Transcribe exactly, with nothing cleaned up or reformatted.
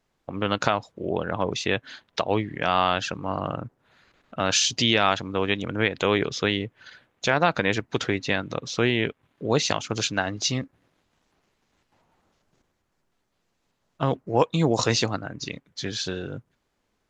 我们这能看湖，然后有些岛屿啊，什么呃湿地啊什么的，我觉得你们那边也都有，所以加拿大肯定是不推荐的。所以我想说的是南京。嗯、我因为我很喜欢南京，就是